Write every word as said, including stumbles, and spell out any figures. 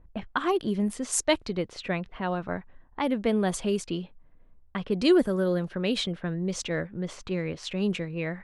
If I'd even suspected its strength, however, I'd have been less hasty. I could do with a little information from Mister Mysterious Stranger here.